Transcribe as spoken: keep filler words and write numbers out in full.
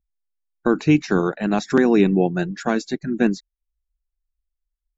Her teacher, an Australian woman, tries to convince